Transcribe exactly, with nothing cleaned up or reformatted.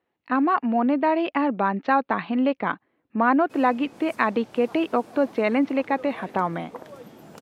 ᱟᱢᱟᱜ ᱢᱚᱱᱮᱫᱟᱲᱮ ᱟᱨ ᱵᱟᱧᱪᱟᱣ ᱛᱟᱦᱮᱱ ᱞᱮᱠᱟ ᱢᱟᱱᱚᱛ ᱞᱟᱹᱜᱤᱫ ᱛᱮ ᱟᱹᱰᱤ ᱠᱮᱴᱮᱡ ᱚᱠᱛᱚ ᱪᱮᱞᱮᱧᱡᱽ ᱞᱮᱠᱟᱛᱮ ᱦᱟᱛᱟᱣ ᱢᱮ ᱾